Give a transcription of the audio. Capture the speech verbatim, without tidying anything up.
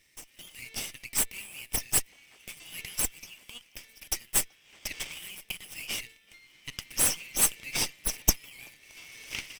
Knowledge and experiences provide us with unique competence to drive innovation and to pursue solutions for tomorrow.